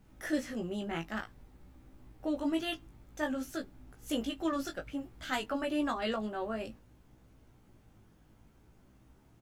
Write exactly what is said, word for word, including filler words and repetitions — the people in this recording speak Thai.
คือถึงมีแม็กอะกูก็ไม่ได้จะรู้สึกสิ่งที่กูรู้สึกกับพี่ไทยก็ไม่ได้น้อยลงนะเว้ย